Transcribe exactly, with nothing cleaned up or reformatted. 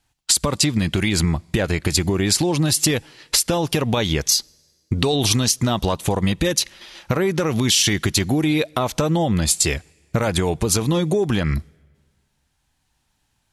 Спортивный туризм пятой категории сложности, сталкер-боец. Должность на платформе пять, рейдер высшей категории автономности, радиопозывной «Гоблин».